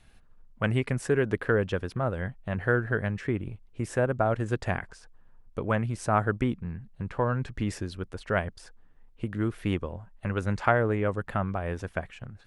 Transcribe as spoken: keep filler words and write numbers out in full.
When he considered the courage of his mother, and heard her entreaty, he set about his attacks. But when he saw her beaten, and torn to pieces with the stripes, he grew feeble, and was entirely overcome by his affections.